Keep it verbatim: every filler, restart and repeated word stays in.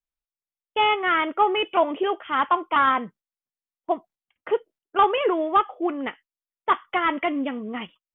แก้งานก็ไม่ตรงที่ลูกค้าต้องการผมคือเราไม่รู้ว่าคุณน่ะจัดการกันยังไง